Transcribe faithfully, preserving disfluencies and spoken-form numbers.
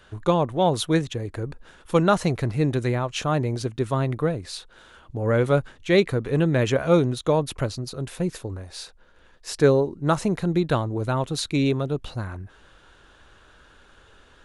God was with Jacob, for nothing can hinder the outshinings of divine grace. Moreover, Jacob in a measure owns God's presence and faithfulness. Still, nothing can be done without a scheme and a plan.